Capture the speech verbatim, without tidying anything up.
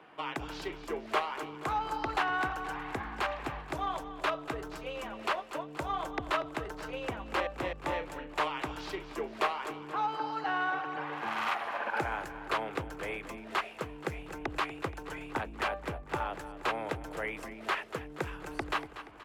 Body, shake your body. Hold up, pump up the jam, pump, pump up the jam. Everybody, shake your body. Hold up. Rock on me, baby. I got the ops going crazy.